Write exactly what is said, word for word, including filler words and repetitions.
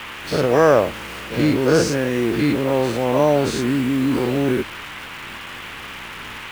to the world. And let's say, you know what's going on, you, you, you, you